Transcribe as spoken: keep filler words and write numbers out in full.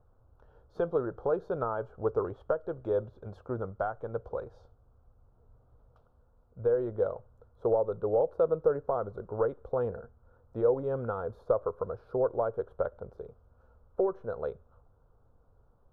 Simply replace the knives with their respective gibs and screw them back into place. There you go. So while the DeWalt seven thirty-five is a great planer, the O E M knives suffer from a short life expectancy. Fortunately,